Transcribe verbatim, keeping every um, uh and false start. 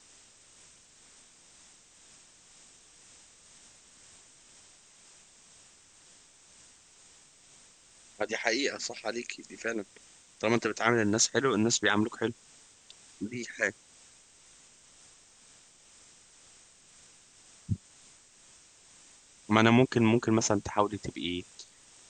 دي حقيقة، صح عليك دي فعلا. طالما انت بتعامل الناس حلو، الناس بيعاملوك حلو. دي حاجة. ما انا ممكن ممكن مثلا تحاولي تبقي